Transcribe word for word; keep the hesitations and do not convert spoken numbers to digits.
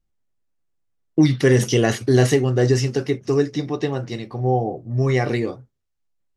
Uy, pero es que la, la segunda yo siento que todo el tiempo te mantiene como muy arriba.